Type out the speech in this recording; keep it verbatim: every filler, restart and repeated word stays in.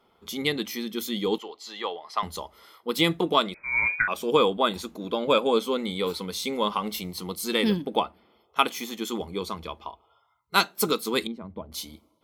今天的趋势就是由左至右往上走。我今天不管你法说会，我不管你是股东会，或者说你有什么新闻行情什么之类的，嗯、不管它的趋势就是往右上角跑。那这个只会影响短期，